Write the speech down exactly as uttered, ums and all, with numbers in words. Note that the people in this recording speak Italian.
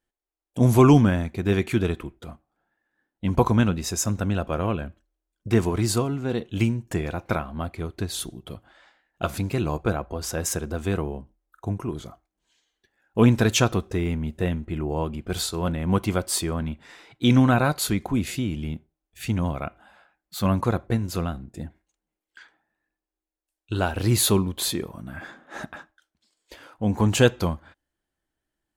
Un volume che deve chiudere tutto. In poco meno di sessantamila parole devo risolvere l'intera trama che ho tessuto, affinché l'opera possa essere davvero conclusa. Ho intrecciato temi, tempi, luoghi, persone e motivazioni in un arazzo i cui fili, finora, sono ancora penzolanti. La risoluzione. Un concetto